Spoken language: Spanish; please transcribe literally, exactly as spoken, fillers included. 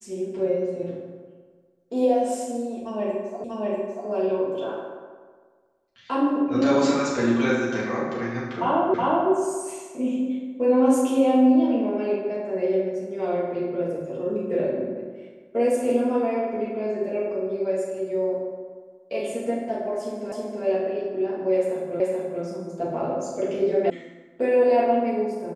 Sí, puede ser. Y así, a ver, cu- a ver, ¿cuál otra? A mí, ¿No te no sé. gustan las películas de terror, por ejemplo? Ah, sí. Bueno, más que a mí, a mi mamá le encantan. Ella me enseñó a ver películas de terror, literalmente. Pero es que lo malo de ver películas de terror conmigo es que yo, el setenta por ciento de la película, voy a estar con, voy a estar con los ojos tapados, porque yo me... Pero la verdad me gusta.